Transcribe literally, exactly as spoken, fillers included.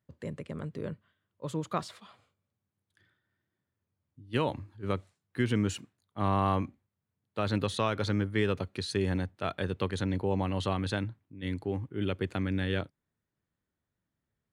robottien tekemän työn osuus kasvaa? Joo, hyvä kysymys. Uh, taisin tuossa aikaisemmin viitatakin siihen, että, että toki sen niin kuin oman osaamisen niin kuin ylläpitäminen ja